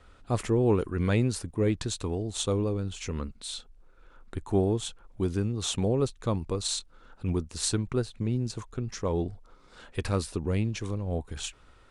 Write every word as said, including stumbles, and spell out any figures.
After all, it remains the greatest of all solo instruments, because within the smallest compass and with the simplest means of control, it has the range of an orchestra.